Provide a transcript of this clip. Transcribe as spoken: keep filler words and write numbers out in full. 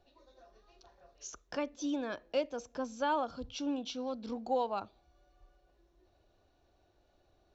скотина это сказала хочу ничего другого